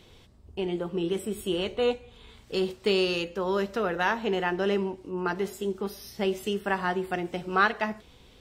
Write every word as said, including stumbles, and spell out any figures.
en el dos mil diecisiete. Este, todo esto, ¿verdad? Generándole más de cinco o seis cifras a diferentes marcas.